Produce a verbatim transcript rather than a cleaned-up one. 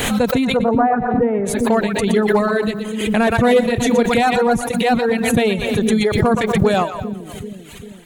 the these are the last days according to your word, and I pray that you would gather us together in faith to do your perfect will.